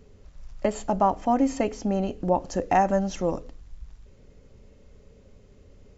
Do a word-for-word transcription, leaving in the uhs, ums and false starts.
It's about forty-six minutes' walk to Evans Road.